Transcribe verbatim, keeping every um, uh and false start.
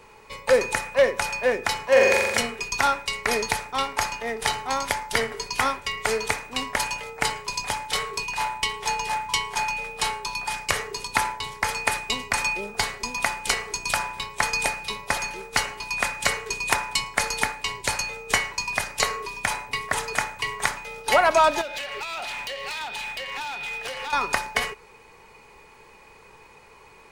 Hey, hey, hey, hey. Ah, hey, ah, hey, ah, hey, ah, hey. What about this?